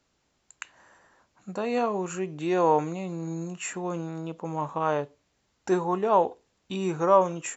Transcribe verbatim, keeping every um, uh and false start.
да я уже делал мне ничего не помогает ты гулял и играл ничего